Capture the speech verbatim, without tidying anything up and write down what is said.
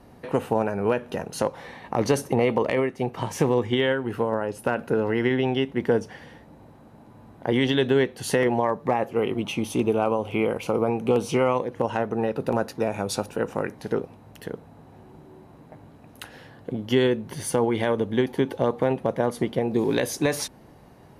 microphone and webcam. So I'll just enable everything possible here before I start uh, reviewing it, because I usually do it to save more battery, which you see the level here. So when it goes zero, it will hibernate automatically. I have software for it to do too. Good. So we have the Bluetooth opened. What else we can do? Let's let's